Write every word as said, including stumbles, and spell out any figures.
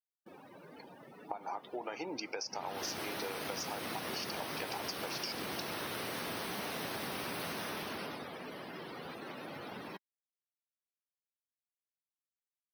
Man hat ohnehin die beste Ausrede, weshalb man nicht auf der Tanzfläche steht.